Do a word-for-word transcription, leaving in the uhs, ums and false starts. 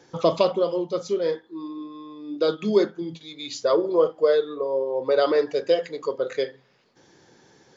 ha fatto una valutazione mh, da due punti di vista. Uno è quello meramente tecnico, perché